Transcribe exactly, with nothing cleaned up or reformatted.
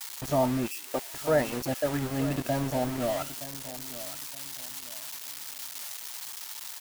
on me, but praise that everything depends on God.